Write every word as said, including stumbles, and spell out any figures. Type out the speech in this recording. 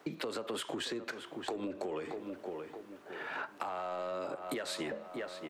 to za to zkusit komukoli. A jasně, jasně.